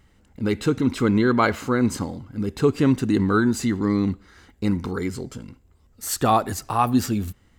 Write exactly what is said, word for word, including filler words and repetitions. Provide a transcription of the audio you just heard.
and they took him to a nearby friend's home, and they took him to the emergency room in Brazelton. Scott is obviously